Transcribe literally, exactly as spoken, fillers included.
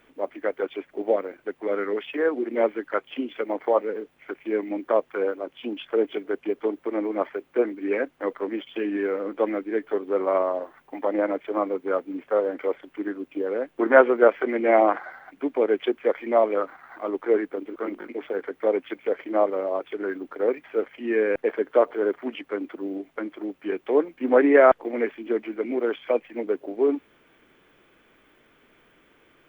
aplicate acest cuvoare de culoare roșie. Urmează ca cinci semafoare să fie montate la cinci treceri de pietoni până luna septembrie. Mi-au promis cei, doamna director de la Compania Națională de Administrare a Infrastructurii Rutiere. Urmează de asemenea, după recepția finală a lucrării, pentru că încă nu s-a efectuat recepția finală a acelei lucrări, să fie efectuate refugii pentru, pentru pietoni. Primăria Comunei Sfânt George de Mureș s-a ținut de cuvânt.